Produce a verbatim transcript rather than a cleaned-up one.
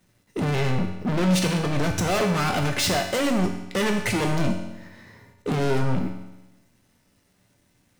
לא להשתמש במילה טראומה, אבל כשהאלם, אלם כללי,